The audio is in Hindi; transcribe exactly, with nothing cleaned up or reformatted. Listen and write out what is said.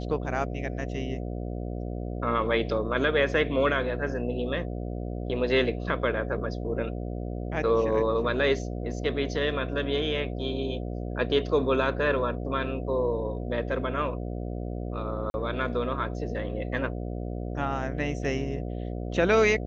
उसको खराब नहीं करना चाहिए। हाँ वही तो, मतलब ऐसा एक मोड़ आ गया था जिंदगी में कि मुझे लिखना पड़ा था मजबूरन। तो अच्छा मतलब इस इसके पीछे मतलब यही है कि अतीत को बुलाकर वर्तमान को बेहतर बनाओ, अ, वरना दोनों हाथ से जाएंगे, है ना। हाँ नहीं सही है। चलो एक